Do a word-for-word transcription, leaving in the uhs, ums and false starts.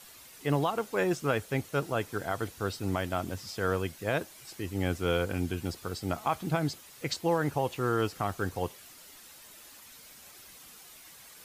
in a lot of ways that I think that like your average person might not necessarily get, speaking as a, an indigenous person, oftentimes exploring culture is conquering culture.